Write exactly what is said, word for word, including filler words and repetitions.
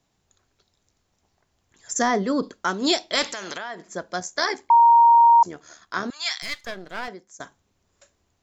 Салют, а мне это нравится. Поставь песню, а мне это нравится.